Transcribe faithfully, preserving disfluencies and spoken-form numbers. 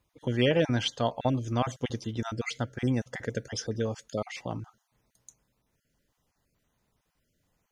уверены, что он вновь будет единодушно принят, как это происходило в прошлом.